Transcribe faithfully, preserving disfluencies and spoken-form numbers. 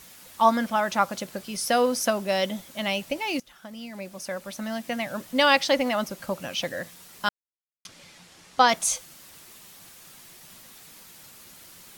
almond flour chocolate chip cookies. So, so good. And I think I used honey or maple syrup or something like that in there. Or, no, actually, I think that one's with coconut sugar. Um, but